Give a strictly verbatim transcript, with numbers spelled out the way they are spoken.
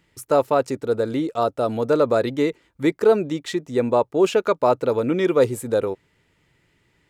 ಮುಸ್ತಫಾ ಚಿತ್ರದಲ್ಲಿ ಆತ ಮೊದಲ ಬಾರಿಗೆ ವಿಕ್ರಮ್ ದೀಕ್ಷಿತ್ ಎಂಬ ಪೋಷಕ ಪಾತ್ರವನ್ನು ನಿರ್ವಹಿಸಿದರು.